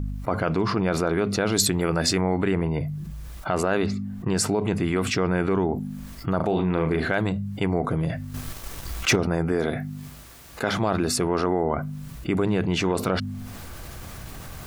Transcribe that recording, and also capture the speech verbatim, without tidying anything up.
пока душу не разорвет тяжестью невыносимого бремени, а зависть не слопнет ее в черную дыру, наполненную грехами и муками. Черные дыры. Кошмар для всего живого, ибо нет ничего страшного.